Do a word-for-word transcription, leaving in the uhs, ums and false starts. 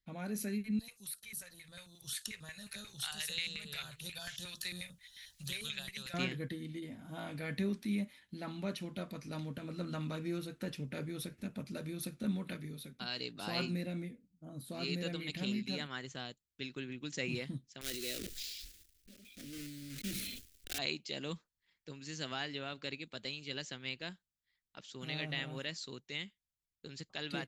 हमारे शरीर ने उसके शरीर में उसके मैंने कहा उसके शरीर में गांठे गांठे होते हुए बिल्कुल गांठे होती गांठ है। गठीली है, हाँ गांठे होती है। लंबा छोटा पतला मोटा, मतलब लंबा भी हो सकता है, छोटा भी हो सकता है, पतला भी हो सकता है, मोटा भी हो सकता है। अरे स्वाद भाई, मेरा मी, हाँ, स्वाद ये तो मेरा तुमने मीठा खेल मीठा। दिया हमारे साथ। बिल्कुल बिल्कुल सही है, समझ गए अब। भाई चलो, तुमसे सवाल जवाब करके पता ही नहीं चला समय का। अब सोने का हाँ टाइम हो हाँ, रहा है, सोते हैं। तुमसे कल बात